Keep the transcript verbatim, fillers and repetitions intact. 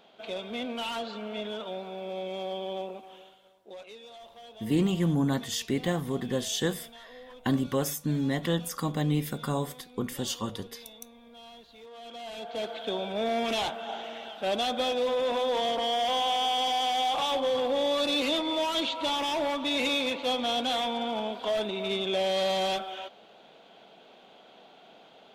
Wenige Monate später wurde das Schiff an die Boston Metals Company verkauft und verschrottet.